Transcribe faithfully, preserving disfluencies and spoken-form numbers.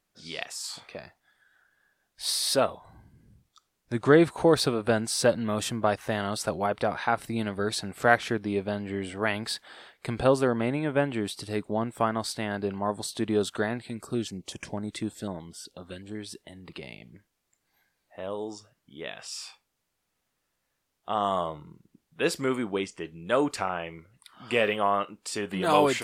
Yes. Okay. So, the grave course of events set in motion by Thanos that wiped out half the universe and fractured the Avengers' ranks compels the remaining Avengers to take one final stand in Marvel Studios' grand conclusion to twenty-two films, Avengers Endgame. Hells yes. Um, this movie wasted no time getting on to the no, emotion.